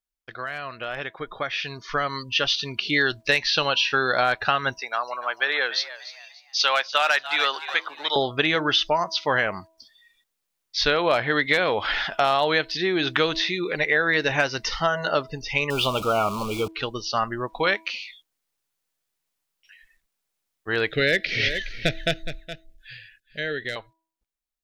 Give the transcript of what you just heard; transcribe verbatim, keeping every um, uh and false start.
The ground. I had a quick question from Justin Keir. Thanks so much for uh, commenting on one of my videos. So I thought I'd do a quick little video response for him. So uh, here we go. Uh, all we have to do is go to an area that has a ton of containers on the ground. Let me go kill this zombie real quick. Really quick. quick. There we go.